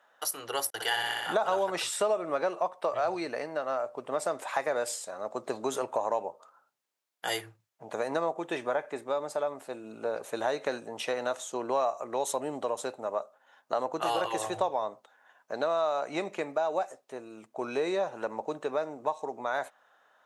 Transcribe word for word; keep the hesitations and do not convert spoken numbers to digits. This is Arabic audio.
اصلا دراستك يعني؟ لا هو مش صلة بالمجال اكتر قوي، لان انا كنت مثلا في حاجه، بس يعني انا كنت في جزء الكهرباء. ايوه انت فانما ما كنتش بركز بقى مثلا في ال- في الهيكل الانشائي نفسه، اللي هو اللي هو صميم دراستنا بقى. لا ما كنتش بركز فيه اه طبعا. انما يمكن بقى وقت الكليه لما كنت بن بخرج معاه